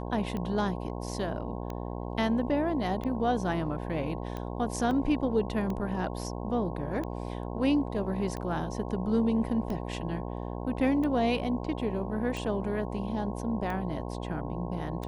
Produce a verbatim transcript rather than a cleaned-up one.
I should like it so. And the baronet, who was, I am afraid, what some people would term perhaps vulgar, winked over his glass at the blooming confectioner, who turned away and tittered over her shoulder at the handsome baronet's charming banter.